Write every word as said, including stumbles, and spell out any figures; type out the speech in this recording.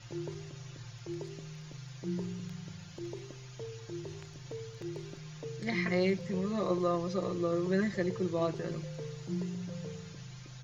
يا حياتي، ما شاء الله ما شاء الله، ربنا يخليكم لبعض يا رب.